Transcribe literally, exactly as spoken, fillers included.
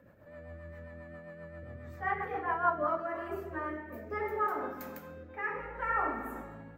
Šta ti je baba Bobo nisma? Ten pounds. Kakav pounds?